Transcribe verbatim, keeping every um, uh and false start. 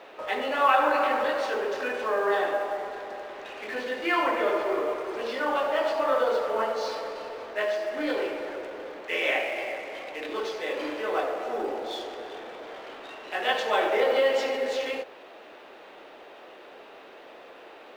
And you know, I want to convince them it's good for Iran. Because the deal would go through. Because you know what? That's one of those points that's really bad. It looks bad. We feel like fools. And that's why they're dancing in the street.